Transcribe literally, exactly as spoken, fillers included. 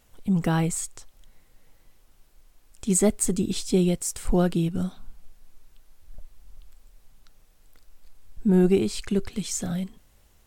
im Geist. Die Sätze, die ich dir jetzt vorgebe. Möge ich glücklich sein.